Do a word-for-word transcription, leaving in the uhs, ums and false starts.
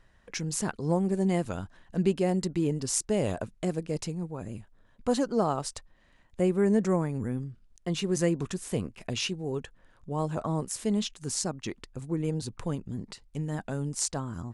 Bertram sat longer than ever and began to be in despair of ever getting away. But at last they were in the drawing-room, and she was able to think as she would, while her aunts finished the subject of William's appointment in their own style.